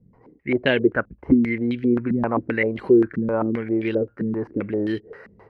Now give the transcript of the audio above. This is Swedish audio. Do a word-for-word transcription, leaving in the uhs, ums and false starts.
vi är ett arbetarparti, vi vill gärna ha förlängd sjuklön och vi vill att det ska bli